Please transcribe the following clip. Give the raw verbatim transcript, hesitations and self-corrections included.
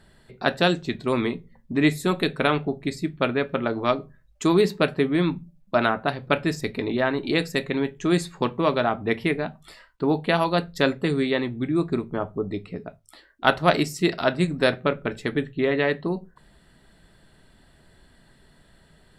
अचल चित्रों में दृश्यों के क्रम को किसी पर्दे पर लगभग चौबीस प्रतिबिंब बनाता है प्रति सेकंड, यानी एक सेकंड में चौबीस फोटो अगर आप देखिएगा तो वो क्या होगा, चलते हुए यानी वीडियो के रूप में आपको दिखेगा। अथवा इससे अधिक दर पर प्रक्षेपित किया जाए तो